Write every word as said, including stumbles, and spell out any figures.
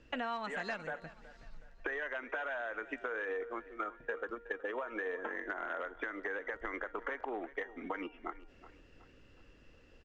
No vamos a hablar de esto. Te iba a cantar al osito de, ¿cómo se llama? De peluche de Taiwán, de, de una versión que, que hace un Catupecu, que es buenísima.